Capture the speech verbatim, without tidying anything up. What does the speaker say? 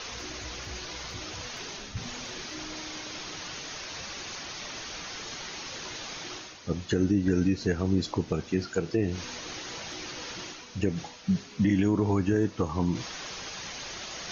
अब जल्दी जल्दी से हम इसको परचेज करते हैं। जब डिलीवर हो जाए तो हम